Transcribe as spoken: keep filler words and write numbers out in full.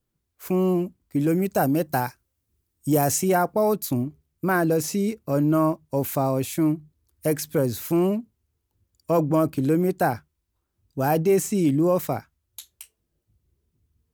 Fún kìlómítà mẹ́ta, yà sí apá ọ̀tún máa lọ sí ọ̀nà Ọ̀fà-Ọ̀ṣun Express fún ọgbọ̀n kìlómítà, wàá dé sí ìlú Ọ̀fà.